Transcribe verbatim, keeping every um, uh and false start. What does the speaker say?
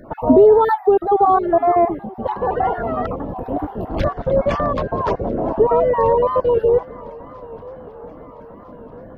Be one with the water.